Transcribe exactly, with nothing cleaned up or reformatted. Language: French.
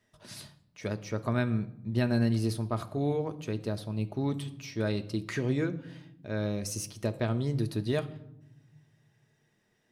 Tu as, tu as quand même bien analysé son parcours, tu as été à son écoute, tu as été curieux. Euh, c'est ce qui t'a permis de te dire